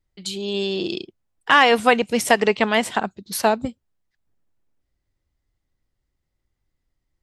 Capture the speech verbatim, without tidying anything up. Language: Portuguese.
De, ah, eu vou ali pro Instagram que é mais rápido, sabe?